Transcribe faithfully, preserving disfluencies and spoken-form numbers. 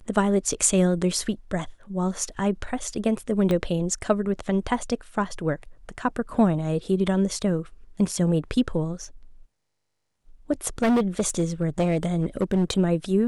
The violets exhaled their sweet breath, whilst I pressed against the window panes covered with fantastic frostwork, the copper coin I had heated on the stove, and so made peepholes. What splendid vistas were there then opened to my view